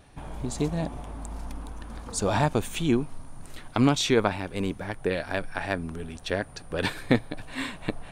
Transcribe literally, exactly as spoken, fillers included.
You see that? So I have a few. I'm not sure if I have any back there. I, I haven't really checked, but